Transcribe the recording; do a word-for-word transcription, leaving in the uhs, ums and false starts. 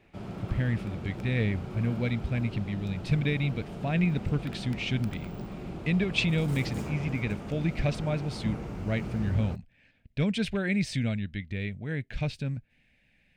preparing for the big day. I know wedding planning can be really intimidating, but finding the perfect suit shouldn't be. Indochino makes it easy to get a fully customizable suit right from your home. Don't just wear any suit on your big day. Wear a custom